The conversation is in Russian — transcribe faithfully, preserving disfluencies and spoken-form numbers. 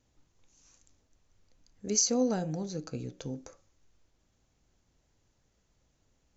веселая музыка ютуб